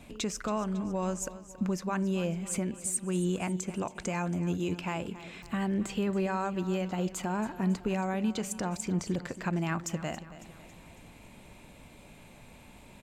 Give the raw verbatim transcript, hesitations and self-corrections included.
Just gone was was one year since we entered lockdown in the U K, and here we are a year later, and we are only just starting to look at coming out of it.